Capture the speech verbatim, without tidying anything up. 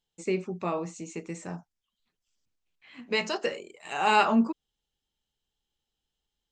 Safe ou pas aussi, c'était ça. Mais toi, t'as- euh, en